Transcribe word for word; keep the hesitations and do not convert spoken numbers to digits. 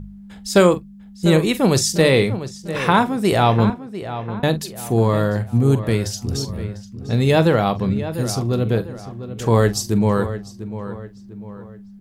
So, So, you know, even with Stay, no, even with Stay half of the album, half of the album meant for mood-based listening, and the other album the other is a little bit towards the more